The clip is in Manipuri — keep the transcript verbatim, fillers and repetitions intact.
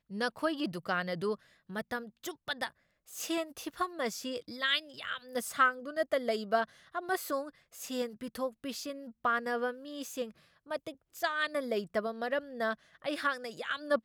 ꯅꯈꯣꯏꯒꯤ ꯗꯨꯀꯥꯟ ꯑꯗꯨ ꯃꯇꯝ ꯆꯨꯞꯄꯗ ꯁꯦꯟ ꯊꯤꯐꯝ ꯑꯁꯤ ꯂꯥꯏꯟ ꯌꯥꯝꯅ ꯁꯥꯡꯗꯨꯅꯇ ꯂꯩꯕ ꯑꯃꯁꯨꯡ ꯁꯦꯟ ꯄꯤꯊꯣꯛ ꯄꯤꯁꯤꯟ ꯄꯥꯅꯕ ꯃꯤꯁꯤꯡ ꯃꯇꯤꯛ ꯆꯥꯅ ꯂꯩꯇꯕ ꯃꯔꯝꯅ ꯑꯩꯍꯥꯛꯅ ꯌꯥꯝꯅ